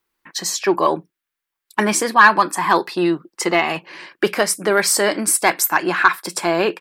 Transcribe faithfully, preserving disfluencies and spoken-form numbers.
to struggle. And this is why I want to help you today, because there are certain steps that you have to take